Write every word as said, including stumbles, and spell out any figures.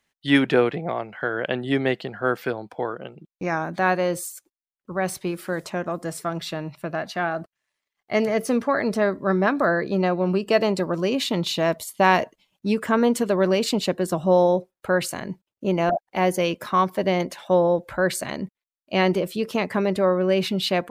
you doting on her and you making her feel important. Yeah, that is a recipe for total dysfunction for that child. And it's important to remember, you know, when we get into relationships, that you come into the relationship as a whole person, you know, as a confident whole person. And if you can't come into a relationship